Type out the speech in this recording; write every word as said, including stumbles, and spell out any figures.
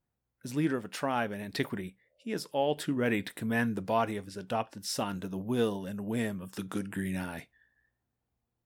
As leader of a tribe in antiquity, he is all too ready to commend the body of his adopted son to the will and whim of the good Green Eye.